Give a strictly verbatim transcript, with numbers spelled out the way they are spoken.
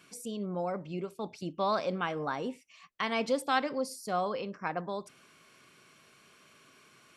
seen more beautiful people in my life, and I just thought it was so incredible